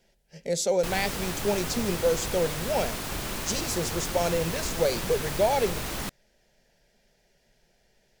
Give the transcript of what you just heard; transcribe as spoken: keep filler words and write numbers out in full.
And so in Matthew twenty-two and verse thirty-one, Jesus responded in this way, but regarding